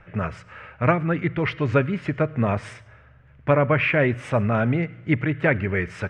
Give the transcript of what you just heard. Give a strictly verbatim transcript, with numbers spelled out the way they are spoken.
от нас, равно и то, что зависит от нас, порабощается нами и притягивается